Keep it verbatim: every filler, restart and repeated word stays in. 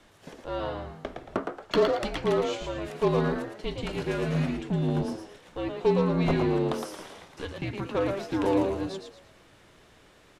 um, drop push, my color tinting ability tools, my color wheels, and paper types, they're all in this